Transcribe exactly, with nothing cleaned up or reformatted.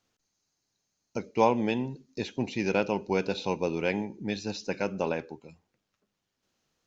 Actualment és considerat el poeta salvadorenc més destacat de l'època.